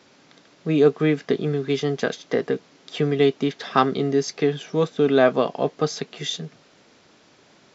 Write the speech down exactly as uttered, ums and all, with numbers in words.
We agree with the immigration judge that the cumulative harm in this case rose to the level of persecution